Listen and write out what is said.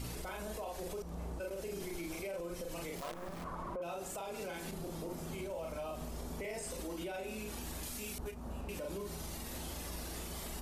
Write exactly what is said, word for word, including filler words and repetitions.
fan है तो आपको खुद जरूरत है क्योंकि टीम इंडिया रोहित शर्मा के फिलहाल सारी रैंकिंग को पोस्ट की और test ODI T twenty W